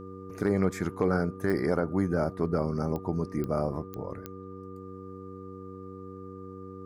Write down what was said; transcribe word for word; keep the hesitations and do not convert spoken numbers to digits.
Il treno circolante era guidato da una locomotiva a vapore.